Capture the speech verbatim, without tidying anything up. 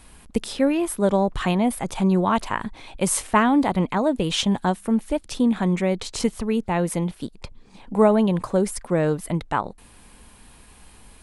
The curious little Pinus attenuata is found at an elevation of from fifteen hundred to three thousand feet, growing in close groves and belts.